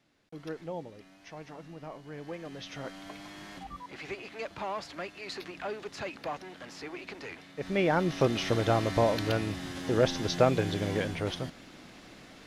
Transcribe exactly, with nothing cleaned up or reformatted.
grip normally. Try driving without a rear wing on this track. If you think you can get past, make use of the overtake button and see what you can do. If me and Thunstrom are down the bottom, then the rest of the stand-ins are going to get interesting.